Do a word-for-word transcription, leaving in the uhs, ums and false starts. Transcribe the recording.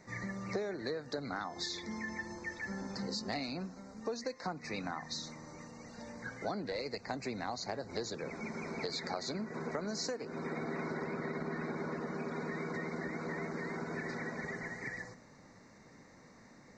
there lived a mouse. His name was the Country Mouse. One day, the Country Mouse had a visitor, his cousin from the city.